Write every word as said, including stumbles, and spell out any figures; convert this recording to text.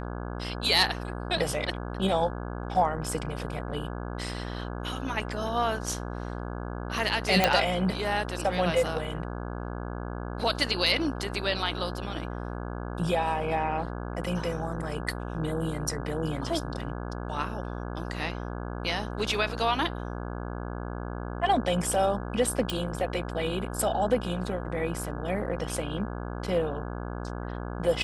Yeah. Doesn't, you know, harm significantly. Oh my god. I, I did, and at the I, end, yeah, I didn't someone did that. win. What did they win? Did they win like loads of money? Yeah, yeah. I think they won like millions or billions oh. or something. Wow. Okay. Yeah. Would you ever go on it? I don't think so. Just the games that they played. So all the games were very similar or the same to the